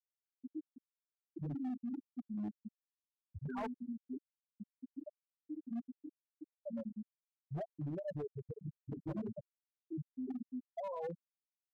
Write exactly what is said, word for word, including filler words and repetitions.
How what level